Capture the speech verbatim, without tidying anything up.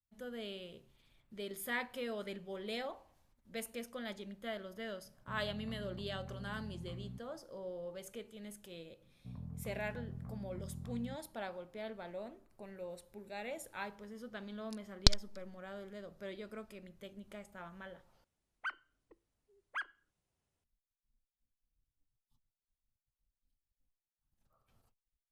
de, del saque o del voleo, ves que es con la yemita de los dedos. Ay, a mí me dolía o tronaban mis deditos, o ves que tienes que cerrar como los puños para golpear el balón con los pulgares. Ay, pues eso también luego me salía súper morado el dedo, pero yo creo que mi técnica estaba mala.